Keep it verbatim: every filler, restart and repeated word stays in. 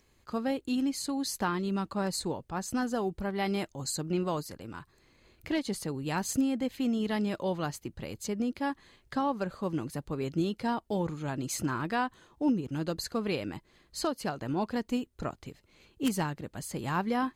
ili su u stanjima koja su opasna za upravljanje osobnim vozilima. Kreće se u jasnije definiranje ovlasti predsjednika kao vrhovnog zapovjednika oružanih snaga u mirnodopsko vrijeme. Socijaldemokrati protiv. Iz Zagreba se javlja